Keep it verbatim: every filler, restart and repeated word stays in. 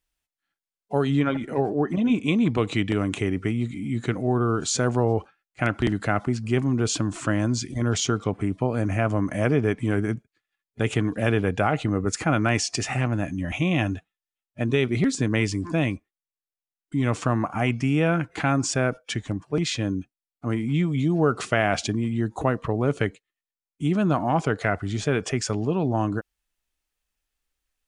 Or, you know, or, or any any book you do in K D P, you you can order several kind of preview copies, give them to some friends, inner circle people, and have them edit it. You know, they, they can edit a document, but it's kind of nice just having that in your hand. And Dave, here's the amazing thing. You know, from idea, concept to completion, I mean, you you work fast and you, you're quite prolific. Even the author copies, you said it takes a little longer.